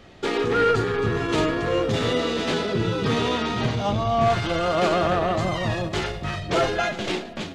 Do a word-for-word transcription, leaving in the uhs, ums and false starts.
Habla